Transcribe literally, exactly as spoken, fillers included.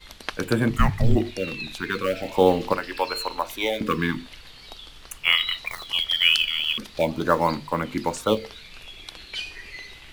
Este sentido, bueno, sé que trabajas con, con equipos de formación, también está implicado con, con equipos C E O.